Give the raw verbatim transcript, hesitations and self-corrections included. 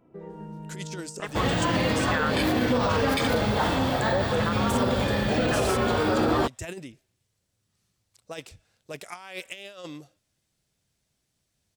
Creatures of the identity. Like, like I am